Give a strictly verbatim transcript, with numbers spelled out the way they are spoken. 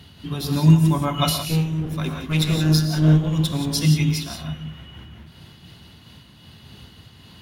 She was known for her husky, vibrato and monotone singing style.